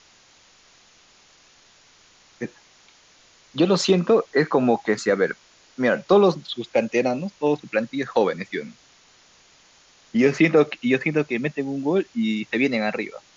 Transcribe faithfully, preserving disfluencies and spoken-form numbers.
Yo lo siento, es como que si, a ver, mira, todos los, sus canteranos, todos su plantilla es jóvenes, ¿sí o no? Y yo siento, yo siento que meten un gol y se vienen arriba.